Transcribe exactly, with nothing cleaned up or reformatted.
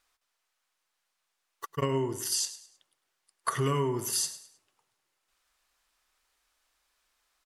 clothes, clothes.